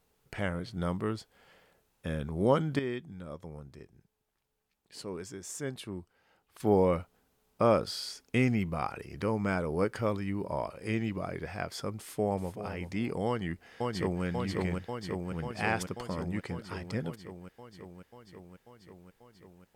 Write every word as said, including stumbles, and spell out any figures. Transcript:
parents' numbers, and one did and the other one didn't. So it's essential for us, anybody, don't matter what color you are, anybody to have some form of I D on you, on so when you can, so when asked upon, you can identify.